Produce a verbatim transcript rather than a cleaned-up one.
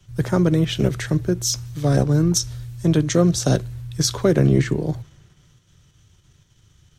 The combination of trumpets, violins, and a drum set is quite unusual.